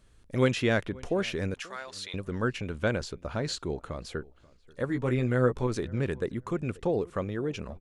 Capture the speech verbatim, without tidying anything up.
And when she acted Portia in the trial scene of The Merchant of Venice at the high school concert, everybody in Mariposa admitted that you couldn't have told it from the original.